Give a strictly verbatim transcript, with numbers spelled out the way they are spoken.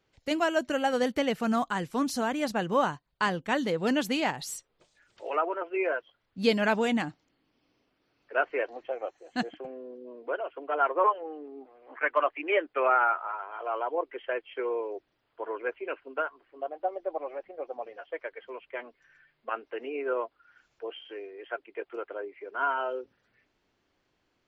Tengo al otro lado del teléfono a Alfonso Arias Balboa. Alcalde, buenos días. Hola, buenos días. Y enhorabuena. Gracias, muchas gracias. Es un bueno, es un galardón, un reconocimiento a, a la labor que se ha hecho por los vecinos, funda, fundamentalmente por los vecinos de Molina Seca, que son los que han mantenido pues eh, esa arquitectura tradicional,